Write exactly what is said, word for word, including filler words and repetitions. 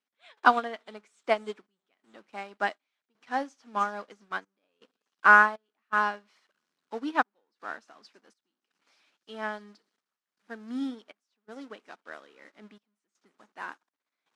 I want an extended weekend, okay? But because tomorrow is Monday, I have, well, we have goals for ourselves for this week. And for me, it's to really wake up earlier and be consistent with that.